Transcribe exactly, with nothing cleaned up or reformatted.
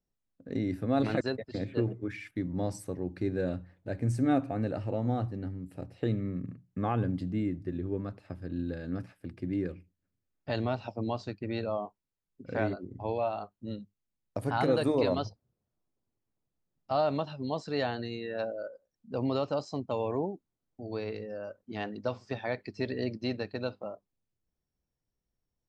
اي فما ما لحقت يعني نزلتش. اشوف وش في بمصر وكذا، لكن سمعت عن الاهرامات انهم فاتحين معلم جديد اللي هو متحف ال- المتحف الكبير. المتحف المصري الكبير، اه اي فعلا هو. مم. افكر عندك ازوره. مثلا، اه المتحف المصري يعني، آه، هم دلوقتي اصلا طوروه، ويعني ضافوا فيه حاجات كتير ايه جديده كده،